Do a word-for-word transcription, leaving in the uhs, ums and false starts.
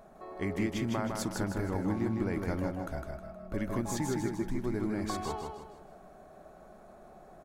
È il dieci marzo canterò William Blake a Lucca per il Consiglio esecutivo dell'UNESCO.